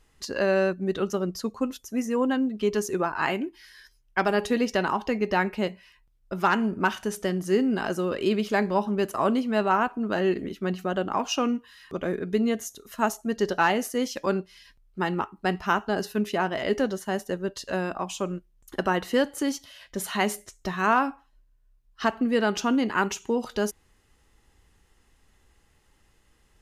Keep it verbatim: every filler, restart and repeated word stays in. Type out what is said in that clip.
äh, mit unseren Zukunftsvisionen geht es überein. Aber natürlich dann auch der Gedanke, wann macht es denn Sinn? Also ewig lang brauchen wir jetzt auch nicht mehr warten, weil ich meine, ich war dann auch schon oder bin jetzt fast Mitte dreißig und mein, mein Partner ist fünf Jahre älter, das heißt, er wird äh, auch schon bald vierzig. Das heißt, da hatten wir dann schon den Anspruch, dass